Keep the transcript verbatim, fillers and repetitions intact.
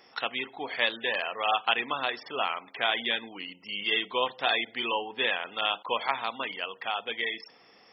khabiir ku xeel dheer arrimaha islaamka ayaan weydiiyay goorta ay bilowdeen kooxaha mayalka adag